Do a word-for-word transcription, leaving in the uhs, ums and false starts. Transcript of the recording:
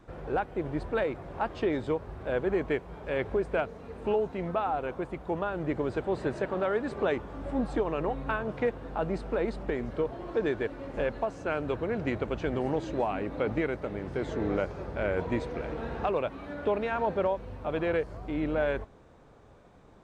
L'active display acceso, eh, vedete eh, questa floating bar, questi comandi come se fosse il secondary display, funzionano anche a display spento, vedete, eh, passando con il dito, facendo uno swipe direttamente sul eh, display. Allora, torniamo però a vedere il